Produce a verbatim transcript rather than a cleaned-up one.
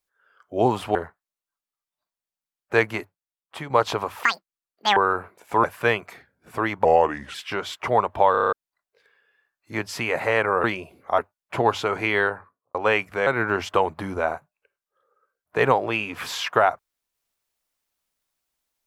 Wolves were. They get too much of a fight. There were, th- I think, three bodies just torn apart. You'd see a head or a, a torso here, a leg there. Predators don't do that. They don't leave scrap.